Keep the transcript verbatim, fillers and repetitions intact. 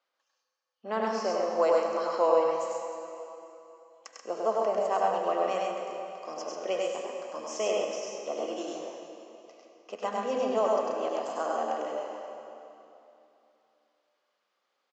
No nos hemos vuelto más jóvenes. Los dos pensaban igualmente, con sorpresa, con celos y alegría, que también el otro había pasado la prueba.